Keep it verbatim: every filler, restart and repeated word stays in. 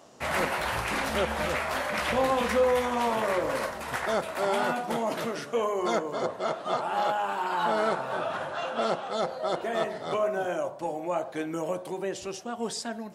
Bonjour. Ah, bonjour. Ah. Quel bonheur pour moi que de me retrouver ce soir au salon